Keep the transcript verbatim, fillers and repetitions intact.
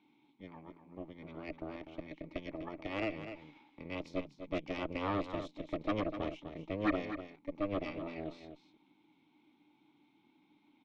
you know, moving in the right direction to continue to work at it. And, and that's the, the big job now, is just to continue to push, continue to, continue to introduce